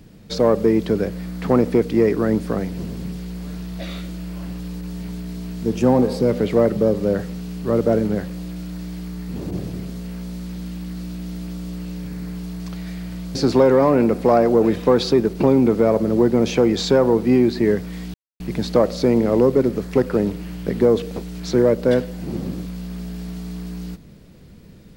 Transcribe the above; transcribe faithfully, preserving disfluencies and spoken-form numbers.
S R B to the twenty fifty-eight ring frame. The joint itself is right above there, right about in there. This is later on in the flight where we first see the plume development, and we're going to show you several views here. You can start seeing a little bit of the flickering that goes, see right there?